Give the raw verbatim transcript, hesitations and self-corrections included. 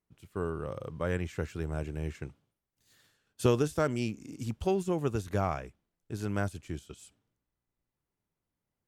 for uh, by any stretch of the imagination. So this time he, he pulls over this guy. This is in Massachusetts.